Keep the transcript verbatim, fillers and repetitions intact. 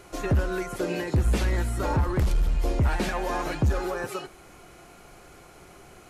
Shit, at least a nigga saying sorry. I know I'ma do as a